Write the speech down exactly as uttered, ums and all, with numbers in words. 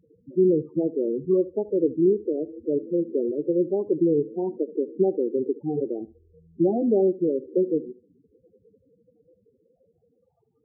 human smuggling who have suffered abuse or exploitation as a result of being trafficked or smuggled into Canada. Nine military officials